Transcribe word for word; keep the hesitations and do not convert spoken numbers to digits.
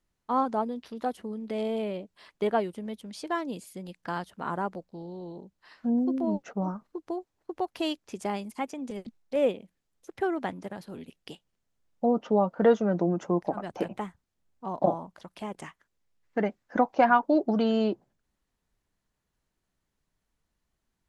아, 나는 둘 다 좋은데 내가 요즘에 좀 시간이 있으니까 좀 알아보고 음, 후보, 좋아. 후보, 후보 케이크 디자인 사진들을 투표로 만들어서 올릴게. 어, 좋아. 그래주면 너무 좋을 것 그러면 같아. 어떨까? 어, 어, 어, 그렇게 하자. 그래. 그렇게 음, 하고, 우리